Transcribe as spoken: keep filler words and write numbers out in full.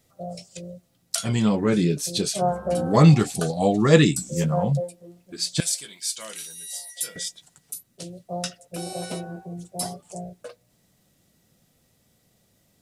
I mean, already it's just wonderful already, you know. It's just getting started, and it's just...